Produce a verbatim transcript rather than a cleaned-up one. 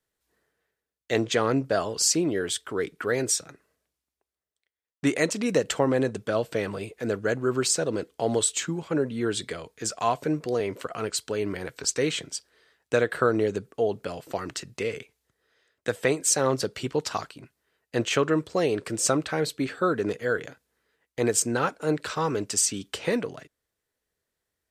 and John Bell Senior's great-grandson. The entity that tormented the Bell family and the Red River settlement almost two hundred years ago is often blamed for unexplained manifestations that occur near the old Bell farm today. The faint sounds of people talking and children playing can sometimes be heard in the area, and it's not uncommon to see candlelight.